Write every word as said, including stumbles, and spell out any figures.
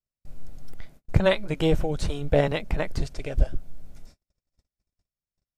Connect the Gear fourteen bayonet connectors together.